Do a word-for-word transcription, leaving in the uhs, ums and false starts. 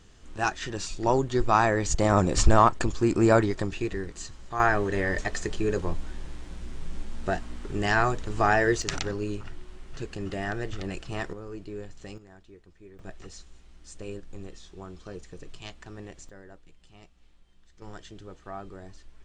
That should have slowed your virus down. It's not completely out of your computer. It's file there, executable. But now the virus is really taken damage, and it can't really do a thing now to your computer, but just stay in its one place, because it can't come in and start up. It can't launch into a progress.